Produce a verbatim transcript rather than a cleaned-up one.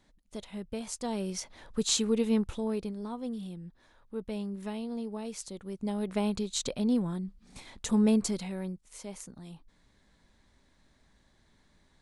that her best days, which she would have employed in loving him, were being vainly wasted with no advantage to anyone, tormented her incessantly.